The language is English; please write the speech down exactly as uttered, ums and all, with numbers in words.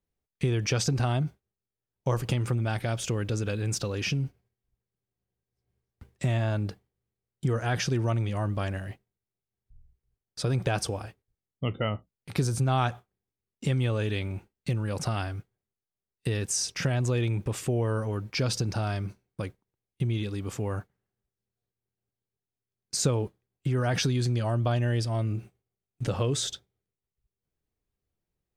either just in time, or if it came from the Mac App Store, it does it at installation. And you're actually running the ARM binary. So I think that's why. Okay. Because it's not emulating in real time. It's translating before or just in time, like immediately before. So you're actually using the ARM binaries on the host.